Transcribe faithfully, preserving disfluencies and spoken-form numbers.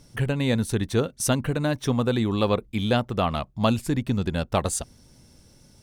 ഘടനയനുസരിച്ച് സംഘടനാ ചുമതലയുള്ളവർ ഇല്ലാത്തതാണ് മത്സരിക്കുന്നതിന് തടസ്സം